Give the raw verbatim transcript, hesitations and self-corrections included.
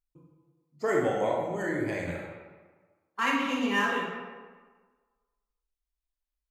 Very well, welcome. Where are you hanging out? I'm hanging out in